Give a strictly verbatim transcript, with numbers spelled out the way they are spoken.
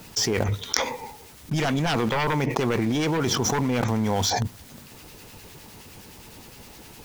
sera. Il laminato d'oro metteva in rilievo le sue forme armoniose.